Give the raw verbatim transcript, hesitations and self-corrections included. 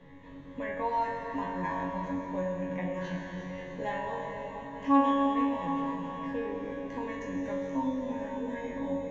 มันก็หนักหนาพอสมควรเหมือนกันนะคะแล้วเท่านั้นไม่พอคือทำไมถึงกับต้องมาไล่ออก